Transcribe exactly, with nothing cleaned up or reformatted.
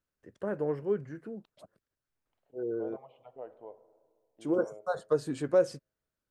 t'es pas dangereux du tout. Ouais, Euh, non, moi je suis d'accord avec toi. Tu Et vois, c'est euh, ça, je sais pas si, je sais pas si